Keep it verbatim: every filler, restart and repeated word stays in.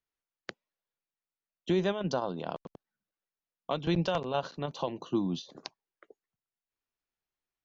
Dw i ddim yn dal iawn, ond dw i'n dalach na Tom Cruise.